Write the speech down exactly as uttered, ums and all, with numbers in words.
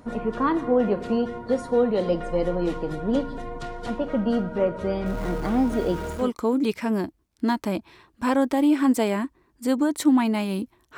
If you can't hold your feet, just hold your legs wherever you can reach and take a deep breath in and as you exhale. बलखौ दिखाङो, नाथाय भारतारि हानजाया जोबोद समायनायै